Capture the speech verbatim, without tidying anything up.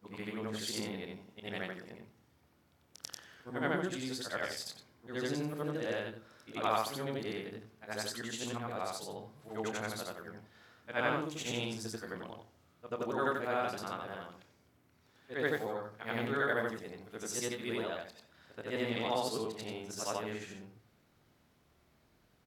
Okay, we don't see it in, in everything. Remember Jesus Christ, risen from the dead, the offspring of David, as preached in the gospel, for which I am suffering, bound with chains as a criminal. The word of God is not bound. Therefore, I endure everything for the sake of the elect, that they may also obtain the salvation